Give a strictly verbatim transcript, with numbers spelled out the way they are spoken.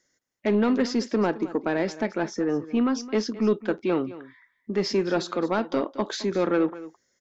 El nombre sistemático para esta clase de enzimas es glutatión deshidroascorbato oxidorreductasa.